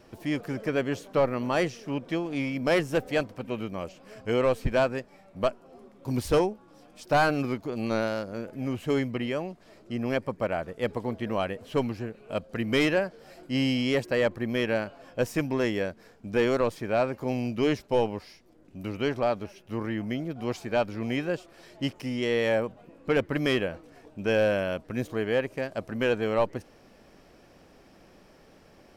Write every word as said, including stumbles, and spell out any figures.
Desafio que cada vez se torna mais útil e mais desafiante para todos nós. A Eurocidade começou, está no, na, no seu embrião e não é para parar, é para continuar. Somos a primeira e esta é a primeira Assembleia da Eurocidade com dois povos dos dois lados do Rio Minho, duas cidades unidas e que é a primeira da Península Ibérica, a primeira da Europa.